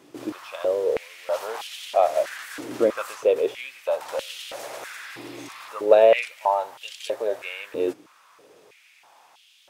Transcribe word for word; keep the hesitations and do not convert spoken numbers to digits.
to the channel or wherever uh, brings up the same issues. That the, the lag on this particular game is